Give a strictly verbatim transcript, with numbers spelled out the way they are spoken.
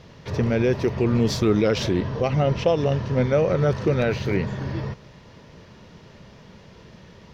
احتمالات يقول نوصلوا لعشرين، واحنا ان شاء الله نتمنوا انها تكون عشرين.